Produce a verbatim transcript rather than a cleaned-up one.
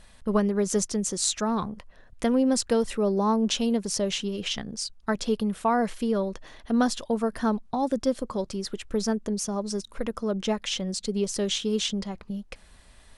But when the resistance is strong, then we must go through a long chain of associations, are taken far afield, and must overcome all the difficulties which present themselves as critical objections to the association technique.